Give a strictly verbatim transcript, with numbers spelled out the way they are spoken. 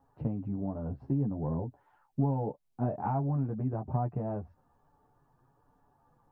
change you want to see in the world. Well, I, I wanted to be that podcast